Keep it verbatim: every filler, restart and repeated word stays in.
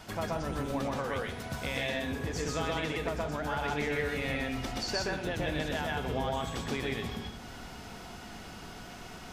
customers in more hurry. And it's designed to get the customer out of here in seven to ten minutes after the launch is completed.